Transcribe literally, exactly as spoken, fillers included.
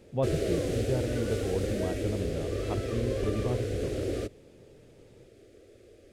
വധക്കേസ് വിചാരണയുടെ കോടതി മാറ്റണമെന്ന് ഹർജിയിൽ പ്രതിപാദിച്ചിട്ടുണ്ട്.